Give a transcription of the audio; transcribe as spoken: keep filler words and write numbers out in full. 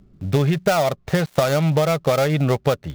ଦୁହିତା ଅର୍ଥେ ସ୍ୱୟଂବର କରଇ ନୃପତି।